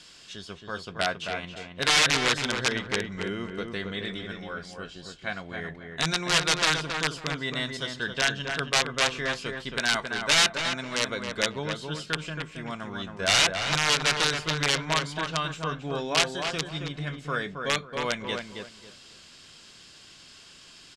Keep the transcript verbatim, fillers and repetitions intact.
which is of course a bad change. It already wasn't a very good move, but they made it even worse, which is kind of weird. And then we have that there's of course going to be an Ancestor Dungeon for Baba Bashir, so keep an eye out for that. And then we have a Guggles description if you want to read that. And we have that there's going to be a Monster Challenge for Ghoul Lassus, so if you need him for a book, go and get